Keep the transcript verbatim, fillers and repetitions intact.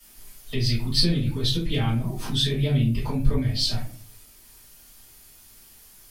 L'esecuzione di questo piano fu seriamente compromessa.